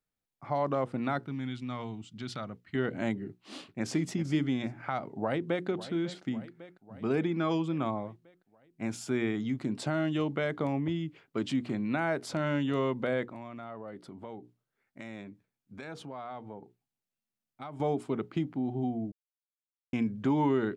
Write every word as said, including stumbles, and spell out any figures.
hauled off and knocked him in his nose just out of pure anger. And C T Vivian hopped right back up to his feet, bloody nose and all, and said, you can turn your back on me, but you cannot turn your back on our right to vote. And that's why I vote. I vote for the people who endured